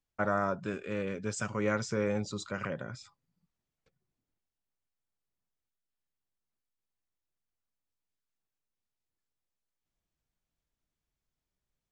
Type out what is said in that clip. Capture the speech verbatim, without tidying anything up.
para de- eh, desarrollarse en sus carreras.